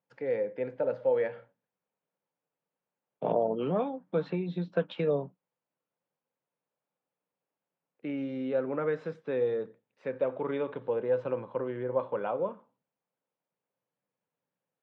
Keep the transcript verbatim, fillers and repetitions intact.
que tienes talasfobia. Oh, no, pues sí, sí está chido. ¿Y alguna vez este se te ha ocurrido que podrías a lo mejor vivir bajo el agua?